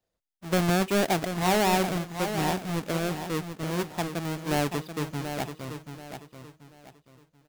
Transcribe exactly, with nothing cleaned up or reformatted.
The merger of Carlyle and Sigma made aerospace the new company's largest business sector.